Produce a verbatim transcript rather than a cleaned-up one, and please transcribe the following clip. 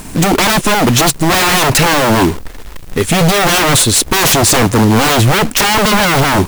do anything but just lie and tell you. If you do that with suspicion something, you always whoop, trying to hoo-hoo.